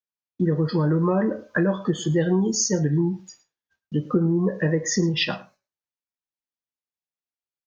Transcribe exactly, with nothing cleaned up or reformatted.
Il rejoint Lomol alors que ce dernier sert de limite de commune avec Sénéchas.